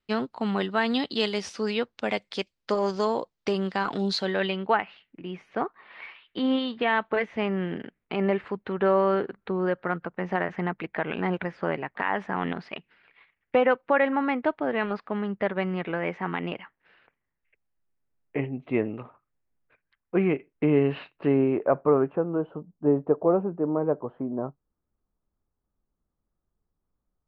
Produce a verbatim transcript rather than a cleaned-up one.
como el baño y el estudio para que todo tenga un solo lenguaje, ¿listo? Y ya pues en, en el futuro tú de pronto pensarás en aplicarlo en el resto de la casa o no sé. Pero por el momento podríamos como intervenirlo de esa manera. Entiendo. Oye, este, aprovechando eso, ¿te te acuerdas el tema de la cocina?